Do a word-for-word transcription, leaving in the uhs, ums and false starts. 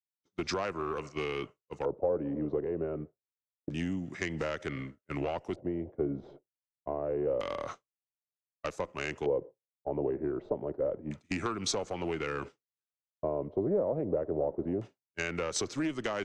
the driver of the of our party, he was like, "Hey man, can you hang back and and walk with me because I uh, I fucked my ankle up on the way here," something like that. He he hurt himself on the way there. Um, so yeah, I'll hang back and walk with you. And uh, so three of the guys